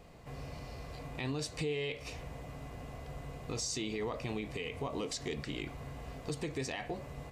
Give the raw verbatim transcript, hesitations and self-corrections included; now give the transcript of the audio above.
And let's pick, let's see here, what can we pick? What looks good to you? Let's pick this apple.